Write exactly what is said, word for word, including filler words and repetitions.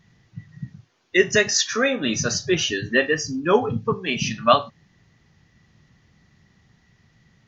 It's extremely suspicious that there's no information about